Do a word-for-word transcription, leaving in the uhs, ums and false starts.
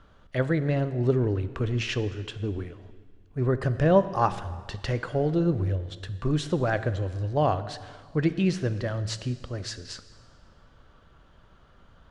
Every man literally put his shoulder to the wheel. We were compelled often to take hold of the wheels to boost the wagons over the logs or to ease them down steep places.